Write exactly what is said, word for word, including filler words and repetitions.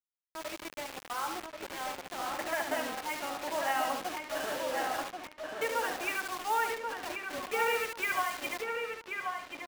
Beautiful voice. Beautiful, beautiful, beautiful.